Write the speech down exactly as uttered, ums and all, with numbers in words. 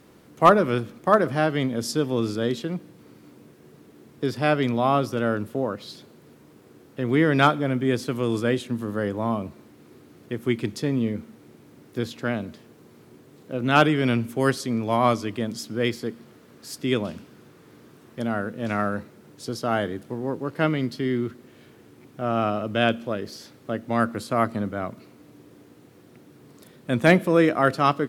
Part of a part of having a civilization is having laws that are enforced. And we are not going to be a civilization for very long if we continue this trend of not even enforcing laws against basic stealing in our in our society. We're, we're coming to uh, a bad place, like Mark was talking about. And thankfully, our topic